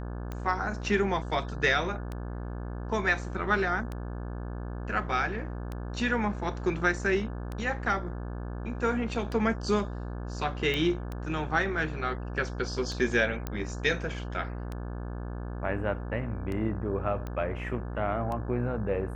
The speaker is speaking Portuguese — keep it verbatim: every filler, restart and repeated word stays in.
faz, tira uma foto dela, começa a trabalhar, trabalha, tira uma foto quando vai sair e acaba. Então a gente automatizou. Só que aí tu não vai imaginar o que, que as pessoas fizeram com isso. Tenta chutar. Faz até medo, rapaz, chutar uma coisa dessa.